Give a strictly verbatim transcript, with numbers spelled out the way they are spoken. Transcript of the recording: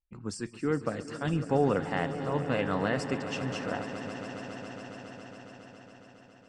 It was secured by a tiny bowler hat held by an elastic chin strap.